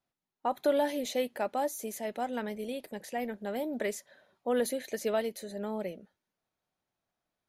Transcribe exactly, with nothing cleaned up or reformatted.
Abdullahi Sheikh Abbasi sai parlamendi liikmeks läinud novembris, olles ühtlasi valitsuse noorim.